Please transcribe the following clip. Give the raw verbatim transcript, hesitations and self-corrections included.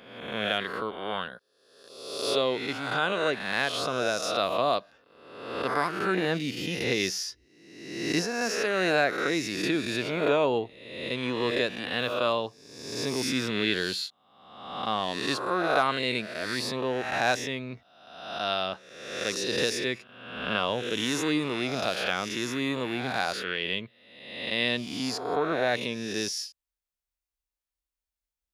down to Kurt Warner. So if you kind of like match some of that stuff up, the Brock Purdy M V P case isn't necessarily that crazy too, because if you go and you look at the N F L single season leaders, um, is Purdy dominating every single passing uh, like statistic? No, but he is leading the league in touchdowns, he is leading the league in passer rating, and he's quarterbacking this